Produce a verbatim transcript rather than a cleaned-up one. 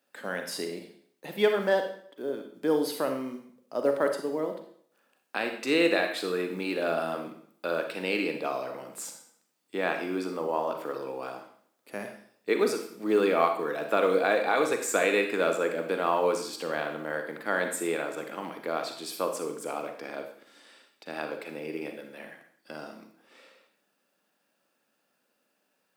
currency. Have you ever met uh, bills from other parts of the world? I did actually meet um, a Canadian dollar once. Yeah, he was in the wallet for a little while. Okay. It was really awkward. I thought it was, I, I was excited because I was like, I've been always just around American currency, and I was like, oh my gosh, it just felt so exotic to have to have a Canadian in there. Um,